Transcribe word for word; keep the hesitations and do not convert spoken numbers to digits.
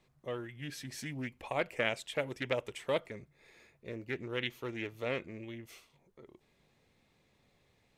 our U C C Week podcast, chat with you about the truck and, and getting ready for the event. And we've